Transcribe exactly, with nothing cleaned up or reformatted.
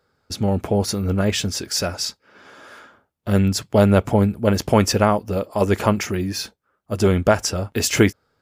is more important than the nation's success. And when they're point when it's pointed out that other countries are doing better, it's treated